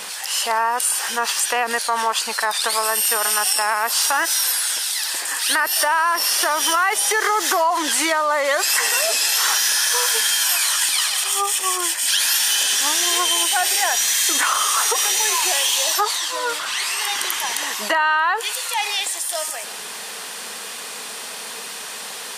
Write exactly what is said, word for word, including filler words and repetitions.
Сейчас наш постоянный помощник, автоволонтер Наташа. Наташа, мастеру дом делает. Подряд. Да. Да.